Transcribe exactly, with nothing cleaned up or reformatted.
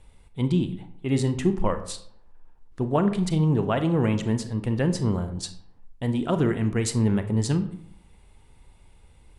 Indeed, it is in two parts, the one containing the lighting arrangements and condensing lens, and the other embracing the mechanism,